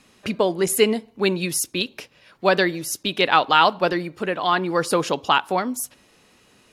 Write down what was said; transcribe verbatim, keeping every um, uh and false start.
People listen when you speak, whether you speak it out loud, whether you put it on your social platforms.